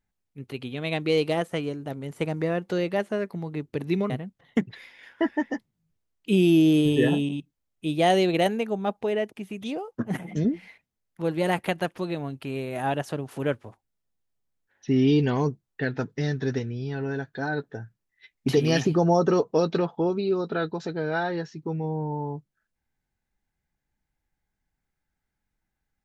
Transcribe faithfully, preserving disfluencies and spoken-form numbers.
Entre que yo me cambié de casa y él también se cambiaba harto de casa, como que perdimos. ¿Ya? Y, y ya de grande, con más poder adquisitivo, ¿Mm? volví a las cartas Pokémon, que ahora son un furor, po. Sí, no, carta, es entretenido lo de las cartas. Y tenía así Sí. como otro, otro hobby, otra cosa que hagáis, así como